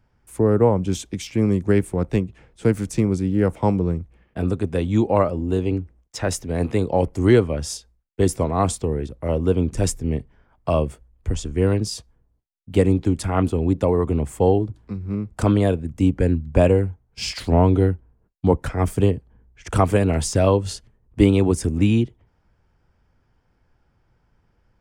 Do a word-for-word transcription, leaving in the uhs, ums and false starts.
for it all. I'm just extremely grateful. I think twenty fifteen was a year of humbling. And look at that. You are a living testament. I think all three of us, based on our stories, are a living testament of perseverance, getting through times when we thought we were going to fold, mm-hmm. coming out of the deep end better, stronger, more confident, confident in ourselves, being able to lead.